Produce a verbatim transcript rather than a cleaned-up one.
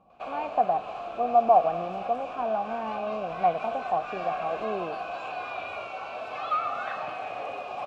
ไม่แต่แบบมึงมาบอกวันนี้มันก็ไม่ทันแล้วไงไหนจะต้องไปขอคิวกับเขาอีก